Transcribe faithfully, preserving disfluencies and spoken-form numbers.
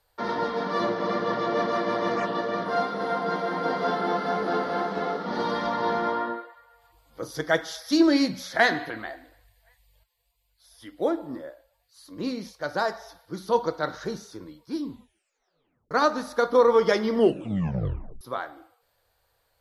Высокочтимые джентльмены, сегодня, смею сказать, высокоторжественный день, радость которого я не мог с вами.